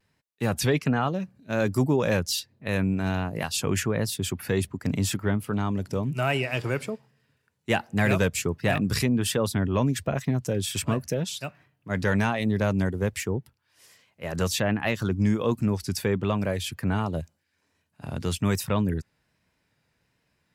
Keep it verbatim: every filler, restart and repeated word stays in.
Ja, twee kanalen. Uh, Google Ads en uh, ja, social ads. Dus op Facebook en Instagram voornamelijk dan. Naar je eigen webshop? Ja, naar ja. de webshop. Ja, ja. In het begin dus zelfs naar de landingspagina tijdens de smoketest. Ja. Maar daarna inderdaad naar de webshop. Ja, dat zijn eigenlijk nu ook nog de twee belangrijkste kanalen. Uh, dat is nooit veranderd.